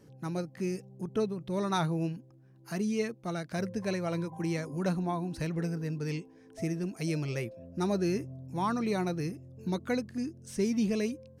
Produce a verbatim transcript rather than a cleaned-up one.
நமக்கு உற்ற தோழனாகவும் அரிய பல கருத்துக்களை வழங்கக்கூடிய ஊடகமாகவும் செயல்படுகிறது என்பதில் சிறிதும் ஐயமில்லை. நமது வானொலியானது மக்களுக்கு செய்திகளை